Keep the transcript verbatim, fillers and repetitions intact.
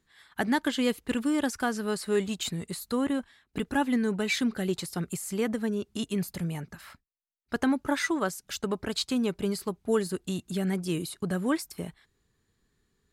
Однако же я впервые рассказываю свою личную историю, приправленную большим количеством исследований и инструментов. Потому прошу вас, чтобы прочтение принесло пользу и, я надеюсь, удовольствие,